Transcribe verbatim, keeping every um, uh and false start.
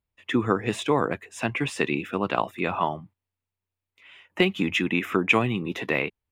to her historic Center City, Philadelphia home. Thank you, Judy, for joining me today